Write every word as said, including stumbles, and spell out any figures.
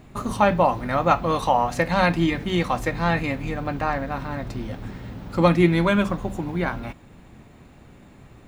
ก็คือคอยบอกนะว่าแบบเออขอเซตห้านาทีนะพี่ขอเซตห้านาทีนะพี่แล้วมันได้ไหมล่ะห้านาทีอ่ะคือบางทีนี้เว้ยเป็นคนควบคุมทุกอย่างไง